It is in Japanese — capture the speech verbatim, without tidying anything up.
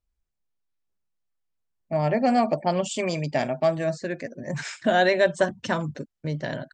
まああれがなんか楽しみみたいな感じはするけどね。あれがザ・キャンプみたいな。